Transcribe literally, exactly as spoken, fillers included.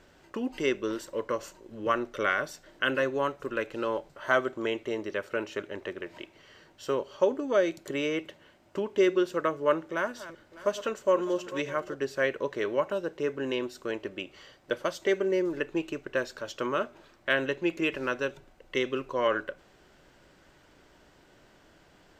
two tables out of one class, and I want to like you know have it maintain the referential integrity. So how do I create two tables out of one class? First and foremost, we have to decide, okay, what are the table names going to be? The first table name, let me keep it as customer, and let me create another table called